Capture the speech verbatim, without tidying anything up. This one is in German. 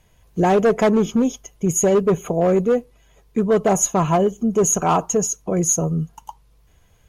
Leider kann ich nicht dieselbe Freude über das Verhalten des Rates äußern.